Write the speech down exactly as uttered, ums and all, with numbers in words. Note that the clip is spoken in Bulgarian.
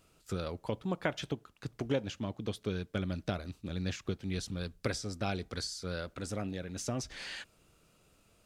за окото, макар че тук, като погледнеш малко, доста е елементарен, нали, нещо, което ние сме пресъздали през, през ранния Ренесанс.